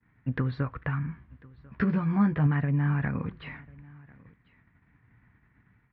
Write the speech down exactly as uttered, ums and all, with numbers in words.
Duzzogtam. Tudom, mondta már, hogy ne haragudj.